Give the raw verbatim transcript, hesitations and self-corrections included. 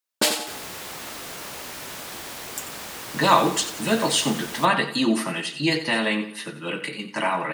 Goud wurdt al sûnt de twadde iuw fan ús iertelling ferwurke yn trouring.